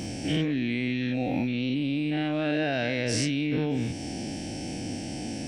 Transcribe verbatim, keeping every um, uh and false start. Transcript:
للمؤمنين ولا يزيد